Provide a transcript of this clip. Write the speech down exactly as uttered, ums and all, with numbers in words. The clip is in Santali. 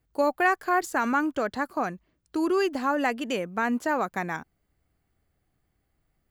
ᱠᱚᱠᱲᱟᱠᱷᱟᱲ ᱥᱟᱢᱟᱝ ᱴᱚᱴᱷᱟ ᱠᱷᱚᱱ ᱛᱩᱨᱩᱭ ᱫᱷᱟᱣ ᱞᱟᱹᱜᱤᱫ ᱮ ᱵᱟᱧᱪᱟᱣ ᱟᱠᱟᱱᱟ ᱾